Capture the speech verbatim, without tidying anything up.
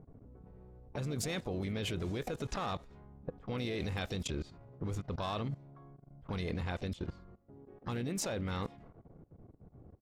As an example, we measure the width at the top at twenty-eight and a half inches, the width at the bottom, twenty-eight and a half inches. On an inside mount,